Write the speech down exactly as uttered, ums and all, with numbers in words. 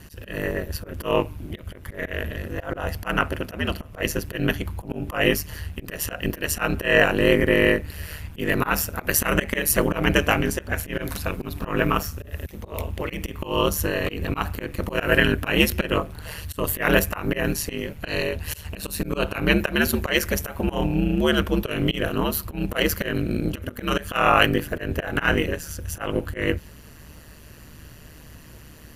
eh, sobre todo yo creo que de habla hispana, pero también otros países, ven México como un país interesa- interesante, alegre y demás, a pesar de que seguramente también se perciben pues, algunos problemas eh, tipo políticos eh, y demás que, que puede haber en el país, pero sociales también, sí, eh, eso sin duda. También, también es un país que está como muy en el punto de mira, ¿no? Es como un país que yo creo que no deja indiferente a nadie, es, es algo que